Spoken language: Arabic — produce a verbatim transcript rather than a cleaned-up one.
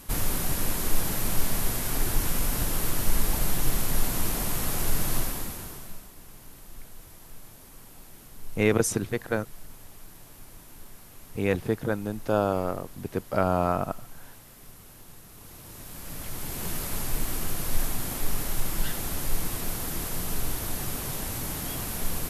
هي بس الفكرة هي الفكرة ان انت بتبقى.